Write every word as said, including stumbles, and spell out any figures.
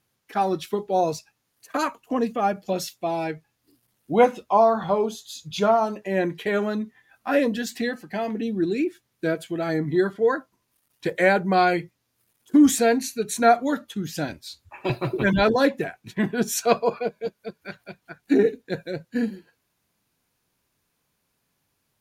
college football's top twenty-five plus five with our hosts, John and Kalen. I am just here for comedy relief. That's what I am here for, to add my two cents that's not worth two cents. And I like that. So